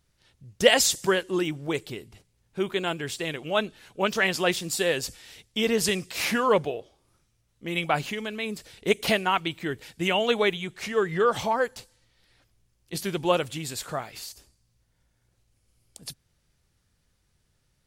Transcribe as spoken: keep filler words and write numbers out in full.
Desperately wicked. Who can understand it? One, one translation says, it is incurable. Meaning by human means, it cannot be cured. The only way to you cure your heart is through the blood of Jesus Christ.